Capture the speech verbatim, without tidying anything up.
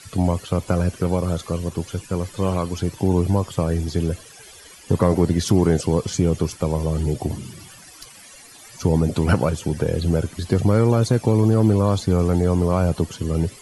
maksaa tällä hetkellä varhaiskasvatuksesta sellaista rahaa, kun siitä kuuluisi maksaa ihmisille, joka on kuitenkin suurin su- sijoitus tavallaan niin kuin Suomen tulevaisuuteen esimerkiksi. Jos mä oon jollain sekoillut niin omilla asioilla, niin omilla ajatuksilla, niin